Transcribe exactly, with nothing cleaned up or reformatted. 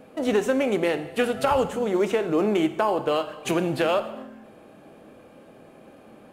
自己的生命里面，就是造出有一些伦理道德准则。